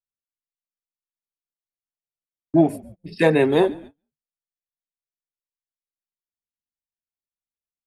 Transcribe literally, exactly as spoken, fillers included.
Uf, bir sene mi?